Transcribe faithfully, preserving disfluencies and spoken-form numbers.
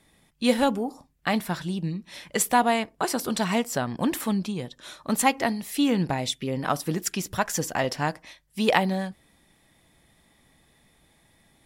Ihr Hörbuch Einfach lieben ist dabei äußerst unterhaltsam und fundiert und zeigt an vielen Beispielen aus Wilitzkis Praxisalltag, wie eine